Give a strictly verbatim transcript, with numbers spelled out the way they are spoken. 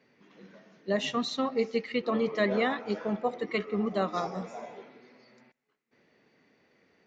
La chanson est écrite en italien et comporte quelques mots d'arabe.